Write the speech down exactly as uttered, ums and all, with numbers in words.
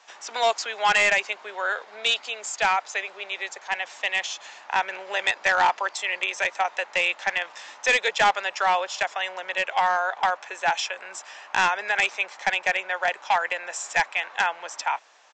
some looks we wanted. I think we were making stops. I think we needed to kind of finish um, and limit their opportunities. I thought that they kind of did a good job on the draw, which definitely limited our, our possessions. Um, and then I think kind of getting the red card in the second um, was tough.